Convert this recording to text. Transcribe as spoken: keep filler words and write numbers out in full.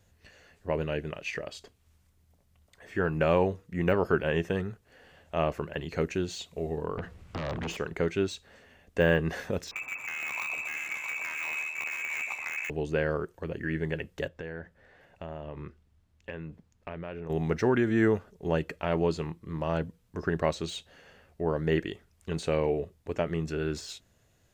you're probably not even that stressed. If you're a no, you never heard anything uh, from any coaches or um, just certain coaches, then that's levels there, or that you're even going to get there. Um, and I imagine a majority of you, like I was in my recruiting process, were a maybe. And so what that means is